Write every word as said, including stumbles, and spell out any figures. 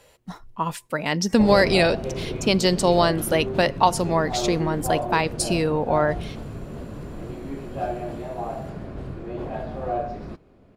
off-brand, the more, you know, tangential ones, like, but also more extreme ones like five two or